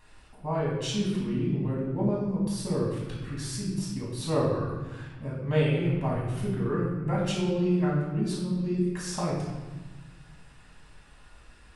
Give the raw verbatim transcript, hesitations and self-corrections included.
quiet chiefly where the woman observed precedes the observer, and may, by her figure, naturally and reasonably excite him.